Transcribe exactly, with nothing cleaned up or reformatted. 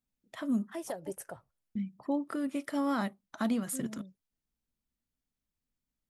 多分、歯医者は別か。ね口腔外科はありはすると思う。うん。